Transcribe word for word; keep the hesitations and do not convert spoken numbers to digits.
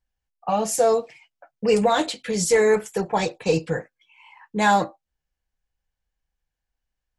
Also, we want to preserve the white paper. Now,